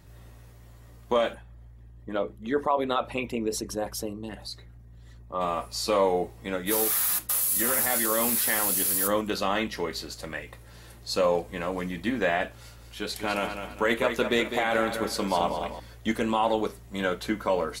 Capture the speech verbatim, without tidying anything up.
But, you know, you're probably not painting this exact same mask. Uh, so, you know, you'll, you're going to have your own challenges and your own design choices to make. So, you know, when you do that, just kind of break up the big patterns with some modeling. You can model with, you know, two colors.